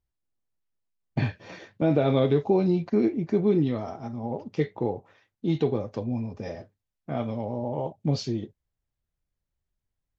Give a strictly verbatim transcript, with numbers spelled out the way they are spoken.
なんで、あの、旅行に行く行く分には、あの、結構いいとこだと思うので、あの、もし